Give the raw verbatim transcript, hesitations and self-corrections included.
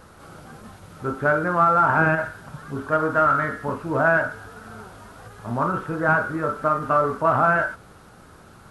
जो चलने वाला है उसका भी तरह अनेक पशु है। मनुष्य जाति अत्यंत अल्प है।